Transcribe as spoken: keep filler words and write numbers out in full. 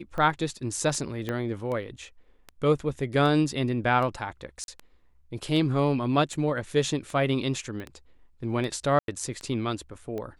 He practiced incessantly during the voyage, both with the guns and in battle tactics, and came home a much more efficient fighting instrument than when it started sixteen months before.